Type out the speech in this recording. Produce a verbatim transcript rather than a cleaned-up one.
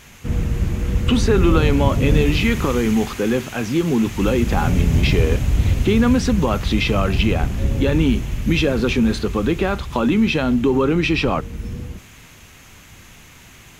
تو سلولای ما انرژی کارهای مختلف از یه مولکولایی تأمین میشه که اینا مثل باتری شارژی هن. یعنی میشه ازشون استفاده کرد، خالی میشن، دوباره میشه شارژ.